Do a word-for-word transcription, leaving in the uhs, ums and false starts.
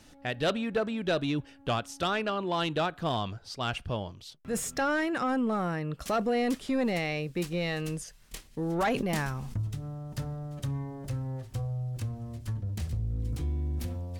at w w w dot stein online dot com slash poems. The Stein Online Clubland Q and A begins right now.